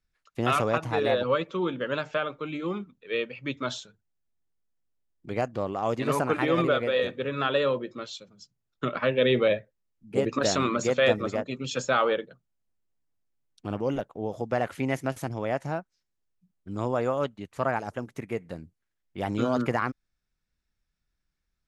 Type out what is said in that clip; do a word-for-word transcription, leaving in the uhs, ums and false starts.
في ناس اعرف حد هواياتها لعب. هوايته اللي بيعملها فعلا كل يوم بيحب يتمشى. بجد والله، او دي يعني هو مثلا كل حاجه يوم غريبه ب- ب- جدا. بيرن عليا وهو بيتمشى مثلا. حاجه غريبه يعني. وبيتمشى جدا جدا مسافات، مثلا بجد. ممكن يتمشى ساعه ويرجع. انا بقول لك، وخد بالك في ناس مثلا هواياتها ان هو يقعد يتفرج على افلام كتير جدا، يعني يقعد امم. كده